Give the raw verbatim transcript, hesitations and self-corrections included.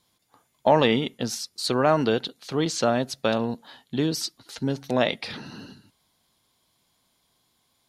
Oley is surrounded three sides by Lewis Smith Lake.